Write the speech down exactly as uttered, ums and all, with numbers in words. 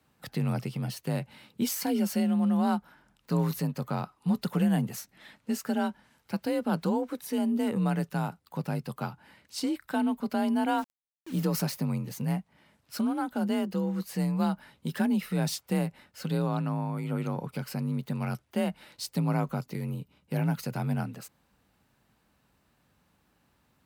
っていうのができまして、一切野生のものは動物園とか持ってこれないんです。ですから例えば動物園で生まれた個体とか飼育下の個体なら移動させてもいいんですね。その中で動物園はいかに増やしてそれをあのいろいろお客さんに見てもらって知ってもらうかというふうにやらなくちゃダメなんです。